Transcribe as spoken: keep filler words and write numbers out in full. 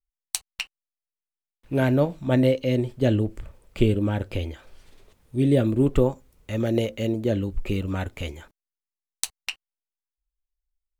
Ng'ano mane en jalup ker mar Kenya? William Ruto ema ne en jalup ker mar Kenya.